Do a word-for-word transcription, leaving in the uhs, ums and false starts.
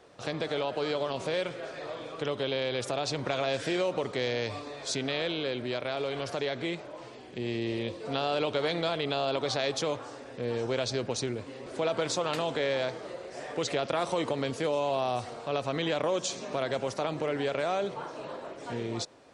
Gente que lo ha podido conocer, creo que le, le estará siempre agradecido porque sin él el Villarreal hoy no estaría aquí y nada de lo que venga ni nada de lo que se ha hecho eh, hubiera sido posible. Fue la persona, ¿no?, que, pues, que atrajo y convenció a, a la familia Roig para que apostaran por el Villarreal. Y...